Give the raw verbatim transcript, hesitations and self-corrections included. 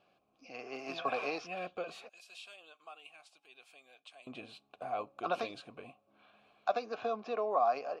It is yeah, what it is. Yeah, but it's, it's a shame that money has to be the thing that changes how good things think, can be. I think the film did all right.